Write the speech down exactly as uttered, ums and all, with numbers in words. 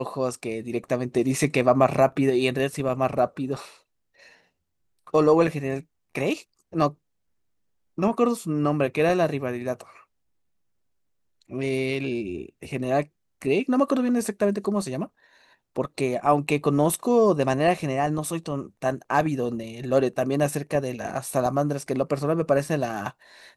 ojos que directamente dice que va más rápido y en realidad sí va más rápido. O luego el general Craig, no, no me acuerdo su nombre, que era la rivalidad. El general Craig, no me acuerdo bien exactamente cómo se llama, porque aunque conozco de manera general, no soy ton- tan ávido en el lore también acerca de las salamandras, que en lo personal me parece la